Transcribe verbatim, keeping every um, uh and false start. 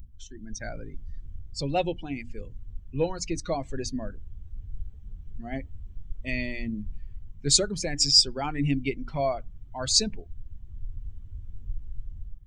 street mentality. So level playing field. Lawrence gets caught for this murder, right? And the circumstances surrounding him getting caught are simple.